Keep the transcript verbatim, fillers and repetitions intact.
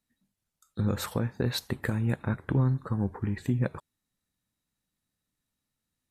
Los jueces de calle actúan como policía judicial.